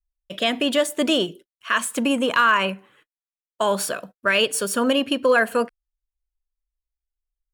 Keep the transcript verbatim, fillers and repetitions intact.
It can't be just the D. It has to be the I also, right? So, so many people are focused